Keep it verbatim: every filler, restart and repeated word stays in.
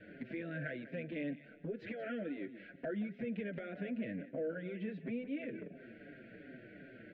you feeling, how you thinking, what's going on with you? Are you thinking about thinking, or are you just being you?